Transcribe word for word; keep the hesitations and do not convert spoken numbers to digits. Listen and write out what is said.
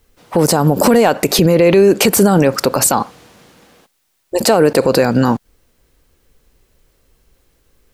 こうじゃあもうこれやって決めれる決断力とかさ、めっちゃあるってことやんな。